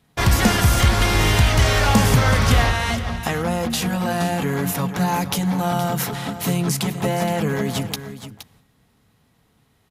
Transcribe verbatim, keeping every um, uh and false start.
I read your letter, fell back in love. Things get better. You